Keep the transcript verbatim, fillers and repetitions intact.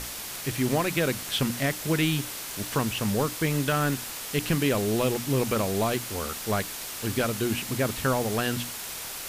If you want to get a, some equity from some work being done, it can be a little little bit of light work. Like we've got to do, we got to tear all the lens